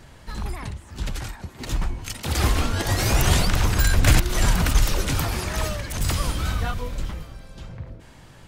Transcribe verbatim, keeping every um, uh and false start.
Double